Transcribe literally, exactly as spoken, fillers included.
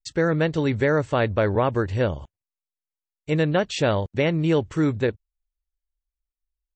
experimentally verified by Robert Hill. In a nutshell, Van Niel proved that